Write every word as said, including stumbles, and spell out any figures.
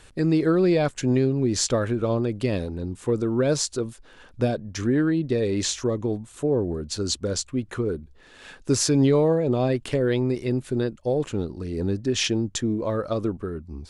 In the early afternoon we started on again, and for the rest of that dreary day struggled forwards as best we could, the Signor and I carrying the Infinite alternately in addition to our other burdens.